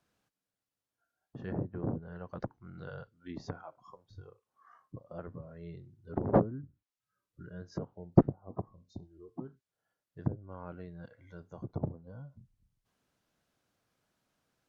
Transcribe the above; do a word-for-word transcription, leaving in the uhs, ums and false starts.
شاهدوا هنا لقد قمنا بسحب خمسة وأربعين روبل، والآن سأقوم بسحب خمسين روبل. إذا ما علينا إلا الضغط هنا